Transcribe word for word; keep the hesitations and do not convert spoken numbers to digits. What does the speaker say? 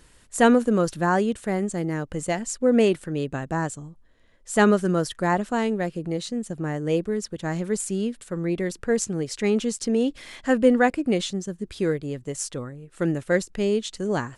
Some of the most valued friends I now possess were made for me by Basil. Some of the most gratifying recognitions of my labors which I have received from readers personally strangers to me have been recognitions of the purity of this story, from the first page to the last.